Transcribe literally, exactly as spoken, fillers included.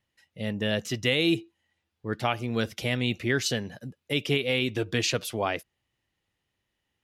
And uh, today we're talking with Cami Pearson, a k a the Bishop's Wife.